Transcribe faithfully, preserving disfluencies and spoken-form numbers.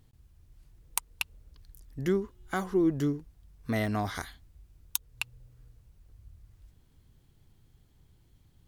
Du ahorow du mmɛyɛ no ɔha.